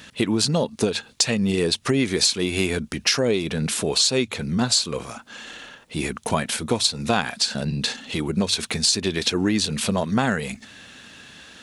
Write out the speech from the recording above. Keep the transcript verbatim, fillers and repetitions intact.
It was not that ten years previously he had betrayed and forsaken Maslova. He had quite forgotten that, and he would not have considered it a reason for not marrying.